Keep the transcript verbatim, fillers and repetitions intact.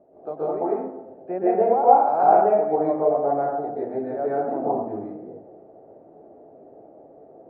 তদুপৰি তেনেকুৱা আন এক পৰিকল্পনাকো কেবিনেটে আজি মঞ্জুৰি দিয়ে।